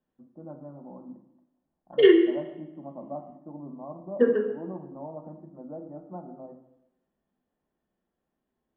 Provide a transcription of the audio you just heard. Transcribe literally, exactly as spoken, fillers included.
قلت لها زي ما بقول لك، انا ما اشتغلتش وما طلعتش الشغل النهارده، قلت لهم ان هو ما كانش في مزاجي اسمع لان هو